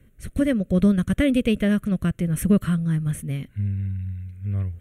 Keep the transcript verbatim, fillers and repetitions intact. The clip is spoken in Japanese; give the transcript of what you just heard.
そこでもこうどんな方に出ていただくのかっていうのはすごい考えますね。うーん、なるほど。